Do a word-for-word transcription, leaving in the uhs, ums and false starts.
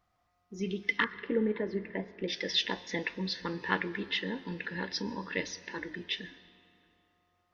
Sie liegt acht Kilometer südwestlich des Stadtzentrums von Pardubice und gehört zum Okres Pardubice.